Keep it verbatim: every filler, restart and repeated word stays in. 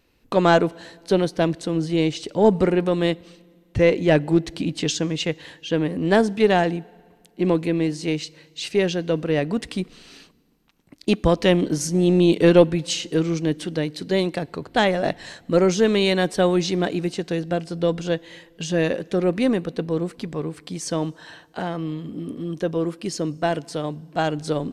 komarów, co nas tam chcą zjeść. Obrywamy te jagódki i cieszymy się, że my nazbierali i możemy zjeść świeże, dobre jagódki i potem z nimi robić różne cuda i cudeńka, koktajle. Mrożymy je na całą zimę i wiecie, to jest bardzo dobrze, że to robimy, bo te borówki, borówki są, um, te borówki są bardzo, bardzo